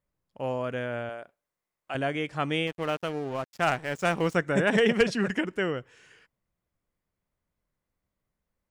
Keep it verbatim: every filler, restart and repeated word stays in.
और अ, अलग एक हमें थोड़ा सा वो अच्छा ऐसा हो सकता है कहीं पे शूट करते हुए।